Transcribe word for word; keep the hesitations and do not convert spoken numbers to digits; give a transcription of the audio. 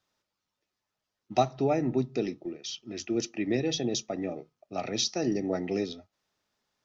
Va actuar en vuit pel·lícules, les dues primeres en espanyol, la resta en llengua anglesa.